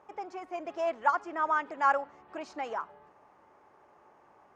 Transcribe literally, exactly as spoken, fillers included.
చేసేందుకే రాజీనామా అంటున్నారు కృష్ణయ్య.